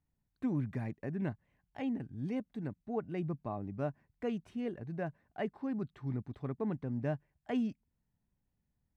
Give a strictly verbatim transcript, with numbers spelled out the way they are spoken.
tour guide ꯑꯗꯨꯅ ꯑꯩꯅ ꯂꯦꯞꯇꯨꯅ ꯄꯣꯠ ꯂꯩꯕ ꯄꯥꯝꯂꯤꯕ ꯀꯩꯊꯦꯜ ꯑꯗꯨꯗ ꯑꯩꯈꯣꯏꯕꯨ ꯊꯨꯅ ꯄꯨꯊꯣꯔꯛꯄ ꯃꯇꯝꯗ ꯑꯩ